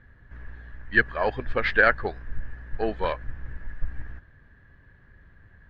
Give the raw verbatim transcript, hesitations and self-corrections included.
Wir brauchen Verstärkung. Over.